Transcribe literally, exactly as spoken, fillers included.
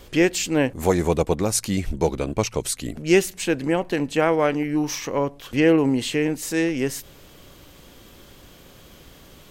Pieczny, wojewoda podlaski Bogdan Paszkowski, jest przedmiotem działań już od wielu miesięcy. Jest